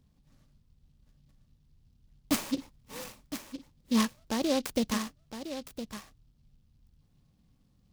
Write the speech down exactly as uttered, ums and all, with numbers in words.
やっぱり起きてた。やっぱり起きてた。